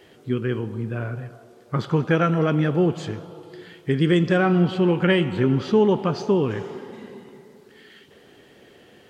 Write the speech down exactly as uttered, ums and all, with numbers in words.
io devo guidare. Ascolteranno la mia voce e diventeranno un solo gregge, un solo pastore.